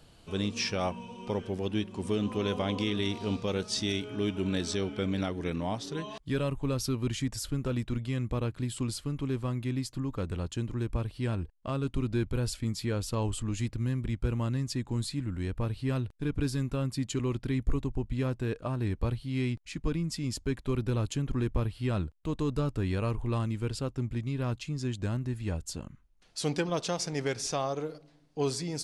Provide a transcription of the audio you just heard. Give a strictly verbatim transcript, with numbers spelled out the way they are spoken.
venit și a propovăduit cuvântul Evangheliei Împărăției lui Dumnezeu pe meleagurile noastre. Ierarhul a săvârșit Sfânta Liturghie în paraclisul Sfântul Evanghelist Luca de la Centrul Eparhial. Alături de Preasfinția sa au slujit membrii permanenței Consiliului Eparhial, reprezentanții celor trei protopopiate ale eparhiei și părinții inspectori de la Centrul Eparhial. Totodată, ierarhul a aniversat împlinirea a cincizeci de ani de viață. Suntem la ceas aniversar, o zi